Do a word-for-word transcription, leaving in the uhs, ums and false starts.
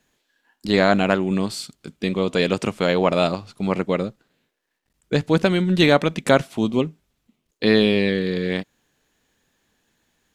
Llegué a ganar algunos, tengo todavía los trofeos ahí guardados, como recuerdo. Después también llegué a practicar fútbol. eh,